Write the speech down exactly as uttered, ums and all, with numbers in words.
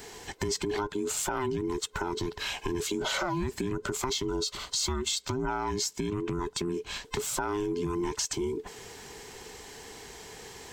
This can help you find your next project, and if you hire theater professionals, search the Rise Theater Directory to find your next team.